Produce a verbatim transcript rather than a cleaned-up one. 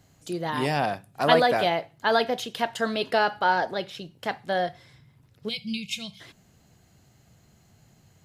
do that. Yeah, I like, I like that. it. I like that she kept her makeup, uh, like she kept the lip neutral.